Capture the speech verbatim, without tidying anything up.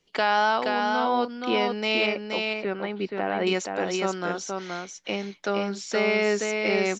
Cada, Cada uno, uno tiene, tiene opción a invitar a diez personas. personas. Entonces, Entonces eh,